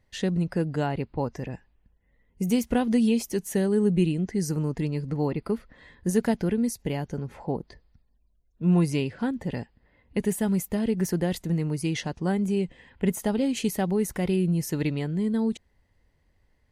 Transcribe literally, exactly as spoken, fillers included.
волшебника Гарри Поттера. Здесь, правда, есть целый лабиринт из внутренних двориков, за которыми спрятан вход. Музей Хантера — это самый старый государственный музей Шотландии, представляющий собой скорее не современные научные